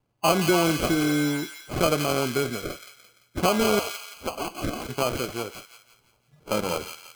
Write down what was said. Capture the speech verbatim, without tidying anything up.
I'm going to set up my own business. Tell me what process is.